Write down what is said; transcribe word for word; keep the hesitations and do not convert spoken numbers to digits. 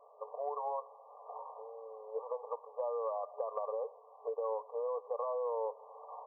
curvos y es bastante complicado adaptar la red, pero quedó cerrado